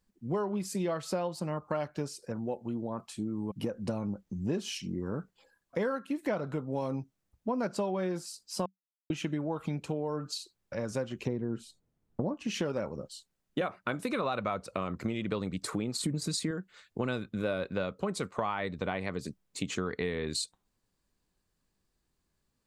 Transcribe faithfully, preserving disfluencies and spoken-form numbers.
where we see ourselves in our practice and what we want to get done this year. Eric, you've got a good one, one that's always something we should be working towards as educators. Why don't you share that with us? Yeah, I'm thinking a lot about um, community building between students this year. One of the, the points of pride that I have as a teacher is